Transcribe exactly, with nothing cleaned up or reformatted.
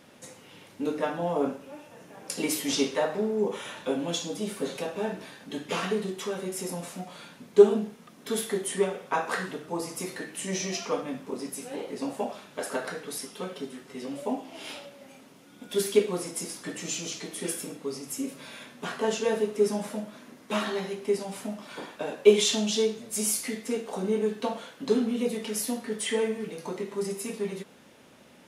notamment euh, les sujets tabous. Euh, moi je me dis, il faut être capable de parler de tout avec ses enfants. Donne tout ce que tu as appris de positif, que tu juges toi-même positif pour tes enfants, parce qu'après tout c'est toi qui éduques tes enfants. Tout ce qui est positif, ce que tu juges, que tu estimes positif, partage-le avec tes enfants. Parle avec tes enfants, euh, échangez, discutez, prenez le temps, donne-lui l'éducation que tu as eue, les côtés positifs de l'éducation.